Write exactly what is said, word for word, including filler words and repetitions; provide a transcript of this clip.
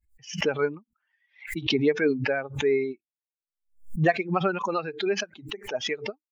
ese terreno y quería preguntarte, ya que más o menos conoces, tú eres arquitecta, ¿cierto?